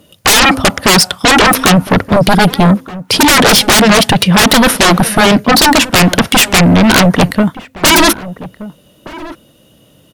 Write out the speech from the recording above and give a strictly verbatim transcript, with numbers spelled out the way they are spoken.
Ein Podcast rund um Frankfurt und die Region. Tilo und ich werden euch durch die heutige Folge führen und sind gespannt auf die spannenden Einblicke.